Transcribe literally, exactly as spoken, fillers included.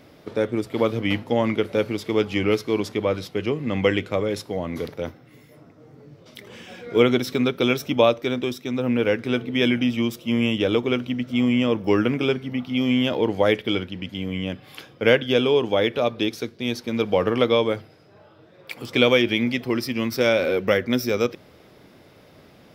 करता है, फिर उसके बाद हबीब को ऑन करता है, फिर उसके बाद ज्वेलर्स को, और उसके बाद इस पर जो नंबर लिखा हुआ है इसको ऑन करता है। और अगर इसके अंदर कलर्स की बात करें तो इसके अंदर हमने रेड कलर की भी एलईडीज़ यूज़ की हुई हैं, येलो कलर की भी की हुई हैं, और गोल्डन कलर की भी की हुई हैं, और वाइट कलर की भी की हुई हैं। रेड, येलो और वाइट आप देख सकते हैं, इसके अंदर बॉर्डर लगा हुआ है। उसके अलावा ये रिंग की थोड़ी सी जो सा ब्राइटनेस ज़्यादा थी,